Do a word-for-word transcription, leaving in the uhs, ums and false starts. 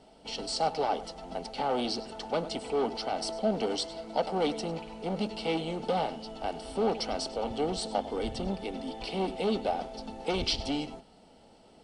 satellite and carries twenty-four transponders operating in the K U band and four transponders operating in the K A band. H D